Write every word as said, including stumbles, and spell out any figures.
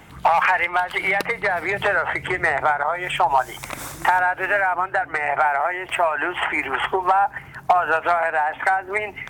آخرین وضعیت جوی و ترافیکی محورهای شمالی: تردد روان در محورهای چالوس، فیروزکوه و آزادراه رشت قزوین